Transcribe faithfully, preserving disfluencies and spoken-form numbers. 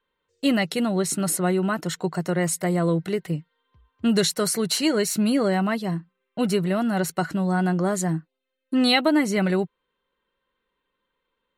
и накинулась на свою матушку, которая стояла у плиты. «Да что случилось, милая моя?» Удивленно распахнула она глаза. «Небо на землю